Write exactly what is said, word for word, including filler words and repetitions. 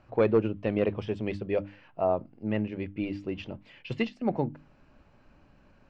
koje dođu do te mjere kao što sam isto bio uh, manager V P i slično. Što se tiče samo